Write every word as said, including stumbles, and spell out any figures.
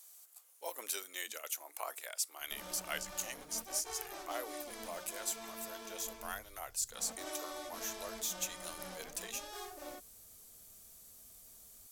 Welcome to the New Joshua Podcast. My name is Isaac Kamens. This is a bi-weekly podcast where my friend Jess O'Brien and I discuss internal martial arts, qigong, and meditation.